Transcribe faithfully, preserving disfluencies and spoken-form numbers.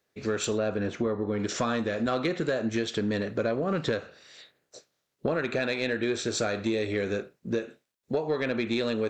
verse eleven is where we're going to find that. And I'll get to that in just a minute, but I wanted to wanted to kind of introduce this idea here that, that what we're going to be dealing with